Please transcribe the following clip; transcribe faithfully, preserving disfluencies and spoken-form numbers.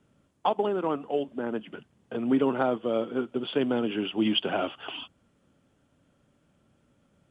I'll blame it on old management, and we don't have uh, the same managers we used to have.